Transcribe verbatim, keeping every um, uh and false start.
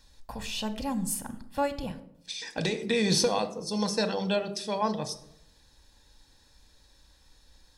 Korsa gränsen. Vad är det? Ja, det, det är ju så att som man ser det, om det är två andra